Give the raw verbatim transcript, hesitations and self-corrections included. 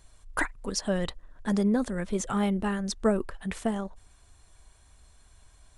Crack was heard, and another of his iron bands broke and fell.